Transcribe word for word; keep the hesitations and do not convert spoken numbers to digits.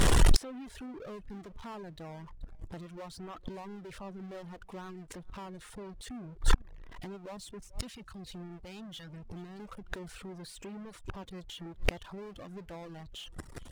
So he threw open the parlour door, but it was not long before the mill had ground the parlour full too, and it was with difficulty and danger that the man could go through the stream of pottage and get hold of the door latch.